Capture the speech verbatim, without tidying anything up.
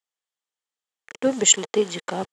любишь ли ты ди каприо?